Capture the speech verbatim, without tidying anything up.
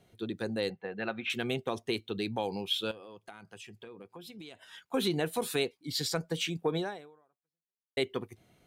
dipendente dell'avvicinamento al tetto dei bonus ottanta, cento euro e così via, così nel forfait i sessantacinquemila euro tetto, perché